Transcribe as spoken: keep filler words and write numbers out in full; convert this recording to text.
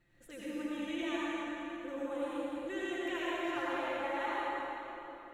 สื่อพิมพ์วันนี้หรือยังรู้ไหมเรื่องการข่าวแล้ว